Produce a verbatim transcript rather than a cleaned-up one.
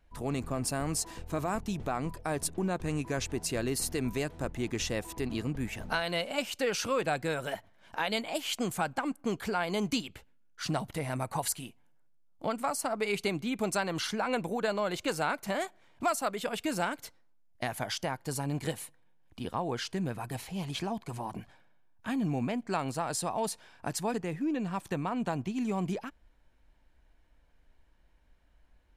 Elektronikkonzerns verwahrt die Bank als unabhängiger Spezialist im Wertpapiergeschäft in ihren Büchern. Eine echte Schröder-Göre. Einen echten, verdammten kleinen Dieb, schnaubte Herr Markowski. Und was habe ich dem Dieb und seinem Schlangenbruder neulich gesagt, hä? Was habe ich euch gesagt? Er verstärkte seinen Griff. Die raue Stimme war gefährlich laut geworden. Einen Moment lang sah es so aus, als wolle der hünenhafte Mann Dandelion die